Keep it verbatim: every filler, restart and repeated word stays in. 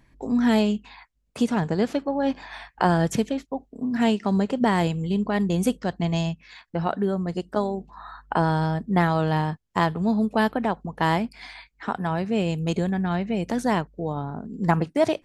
cũng hay. Thi thoảng tớ lướt Facebook ấy, ờ, trên Facebook cũng hay có mấy cái bài liên quan đến dịch thuật này nè, rồi họ đưa mấy cái câu, ờ, nào là à đúng rồi, hôm qua có đọc một cái, họ nói về mấy đứa nó nói về tác giả của Nàng Bạch Tuyết ấy.